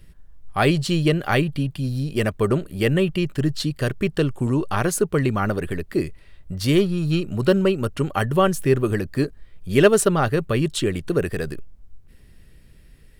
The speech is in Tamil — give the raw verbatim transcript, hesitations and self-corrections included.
ஐஜிஎன்ஐடிடிஇ எனப்படும் என்ஐடி திருச்சி கற்பித்தல் குழு அரசு பள்ளி மாணவர்களுக்கு ஜேஇஇ முதன்மை மற்றும் அட்வான்ஸ் தேர்வுகளுக்கு இலவசமாக பயிற்சி அளித்து வருகிறது.